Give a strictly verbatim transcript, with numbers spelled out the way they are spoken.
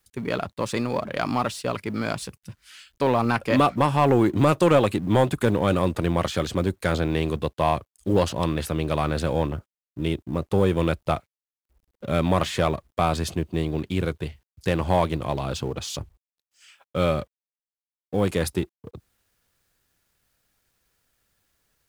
vielä tosi nuoria. Martialkin myös, että tullaan näkemään. Mä, mä, haluin, mä todellakin, mä oon tykännyt aina Anthony Martialista, mä tykkään sen niin kuin, tota, ulosannista, minkälainen se on. Niin mä toivon, että Martial pääsisi nyt niin kuin irti Ten Hagin alaisuudessa. Öö, oikeesti